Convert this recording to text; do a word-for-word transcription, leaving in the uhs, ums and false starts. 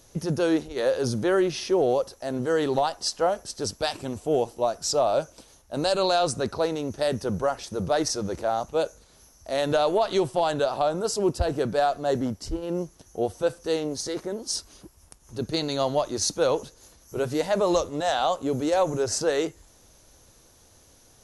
to do here is very short and very light strokes, just back and forth like so, and that allows the cleaning pad to brush the base of the carpet. And uh, what you'll find at home, this will take about maybe ten or fifteen seconds, depending on what you spilt. But if you have a look now, you'll be able to see